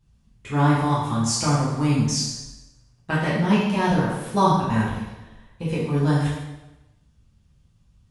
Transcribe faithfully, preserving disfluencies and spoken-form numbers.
drive off on startled wings, but that might gather a flock about it if it were left